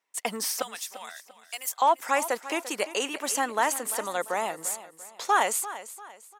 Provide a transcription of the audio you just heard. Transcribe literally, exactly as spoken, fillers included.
and so much more. And it's all priced at fifty to eighty percent less than similar brands. Plus,